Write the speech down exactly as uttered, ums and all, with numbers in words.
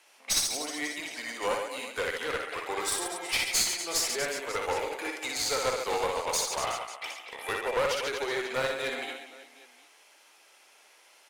Історія індивідуальні інтер'єри, використовуючи цінно-скляні перегородки із загартованого скла. Ви побачите поєднання